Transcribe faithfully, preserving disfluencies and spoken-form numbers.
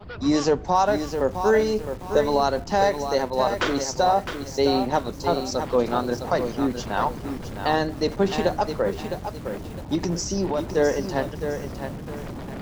use their products for free. They have a lot of text, they have a lot of free stuff, they have a ton of stuff going on. They're quite huge now, and they push you to upgrade. You can see what their intent